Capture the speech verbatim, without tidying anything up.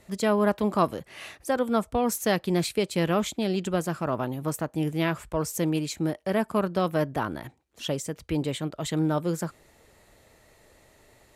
Oddział ratunkowy. Zarówno w Polsce, jak i na świecie rośnie liczba zachorowań. W ostatnich dniach w Polsce mieliśmy rekordowe dane. sześćset pięćdziesiąt osiem nowych zachorowań.